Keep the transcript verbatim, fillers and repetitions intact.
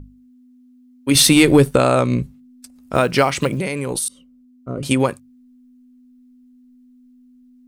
We see it with um, uh, Josh McDaniels. Uh, he went